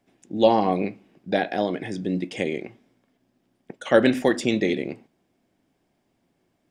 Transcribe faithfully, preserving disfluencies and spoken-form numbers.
long that element has been decaying. Carbon fourteen dating.